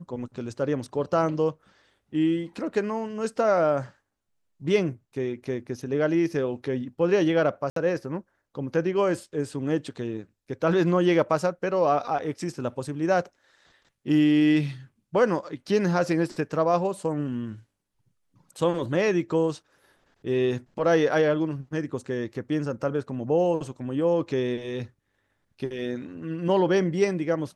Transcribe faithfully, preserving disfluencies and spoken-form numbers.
como que le estaríamos cortando. Y creo que no, no está bien que, que, que se legalice o que podría llegar a pasar esto, ¿no? Como te digo, es, es un hecho que, que tal vez no llegue a pasar, pero a, a, existe la posibilidad. Y bueno, quienes hacen este trabajo son, son los médicos. Eh, por ahí hay algunos médicos que, que piensan tal vez como vos o como yo, que, que no lo ven bien, digamos,